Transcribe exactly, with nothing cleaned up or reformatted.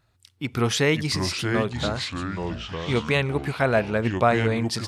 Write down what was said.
η προσέγγιση της κοινότητας, η οποία είναι λίγο πιο χαλαρή. Δηλαδή πάει ο Angel